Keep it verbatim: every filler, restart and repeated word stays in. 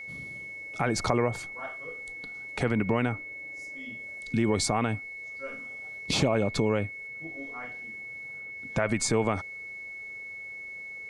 Alex Kolarov. Right foot. Kevin De Bruyne. Speed. Leroy Sané. Strength. Yaya Toure. Football I Q. David Silva.